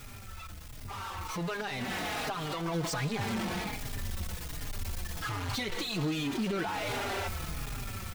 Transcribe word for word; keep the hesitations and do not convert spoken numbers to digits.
副本来当中拢知影，这智慧伊都来。